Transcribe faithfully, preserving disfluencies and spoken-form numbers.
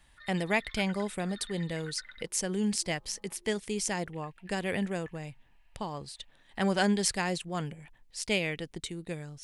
and the rectangle from its windows, its saloon steps, its filthy sidewalk, gutter, and roadway, paused, and with undisguised wonder stared at the two girls.